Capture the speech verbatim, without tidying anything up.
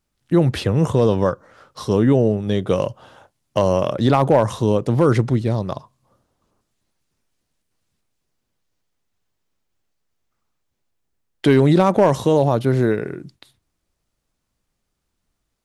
用瓶喝的味儿和用那个呃易拉罐喝的味儿是不一样的。对，用易拉罐喝的话，就是